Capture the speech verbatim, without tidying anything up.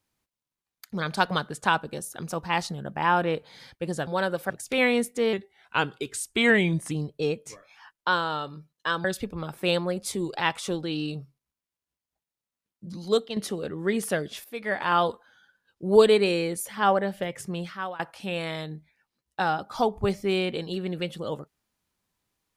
when I'm talking about this topic, is I'm so passionate about it because I'm one of the first experienced it. I'm experiencing it. Right. Um, I'm the first people in my family to actually look into it, research, figure out what it is, how it affects me, how I can uh, cope with it, and even eventually over.